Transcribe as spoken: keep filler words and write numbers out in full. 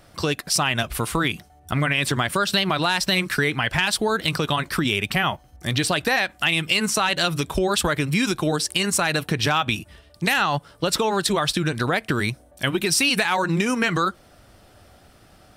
Click sign up for free. I'm going to enter my first name, my last name, create my password, and click on create account. And just like that, I am inside of the course where I can view the course inside of Kajabi. Now, let's go over to our student directory, and we can see that our new member